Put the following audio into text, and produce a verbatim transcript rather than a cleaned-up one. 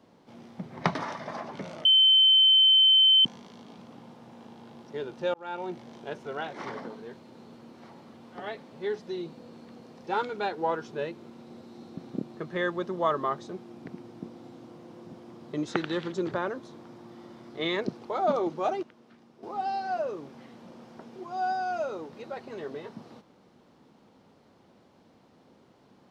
Hear the tail rattling? That's the rat snake over there. Alright, here's the diamondback water snake compared with the water moccasin. Can you see the difference in the patterns? And, whoa, buddy! Whoa! Whoa! Get back in there, man.